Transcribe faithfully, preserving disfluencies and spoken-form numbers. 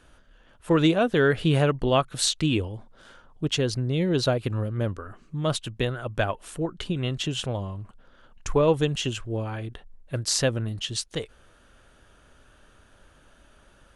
For the other he had a block of steel, which, as near as I can remember, must have been about fourteen inches long, twelve inches wide, and seven inches thick.